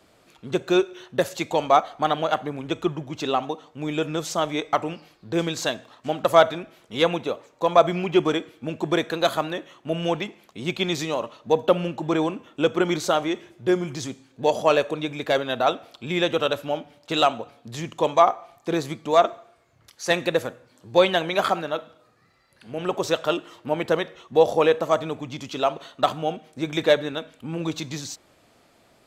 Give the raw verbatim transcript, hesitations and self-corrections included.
njëkk def ci combat maanaam mooy at mi mu njëkk dugg ci lamb muy le neuf janvier atum deux mille cinq moom Tapha Tine yemu ca combat bi mu mujj a bëri mu ngi ko bëri ka nga xam ne moom moo di Yékini Junior boobu tam mu ngi ko bëri woon le premier janvier deux mille dix-huit boo xoolee kon yëglikaay bi ne daal lii la jot a def moom ci lamb dix-huit combats treize victoires cinq défaites Boy Niang mi nga xam ne nag moom la ko seqal moom itamit boo xoolee Tapha Tine ko jiitu ci lamb ndax moom yëglikaay bi ne nag mu ngi ci dix